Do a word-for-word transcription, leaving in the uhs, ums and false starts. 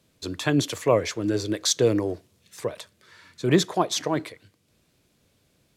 tends to flourish when there's an external threat. So it is quite striking.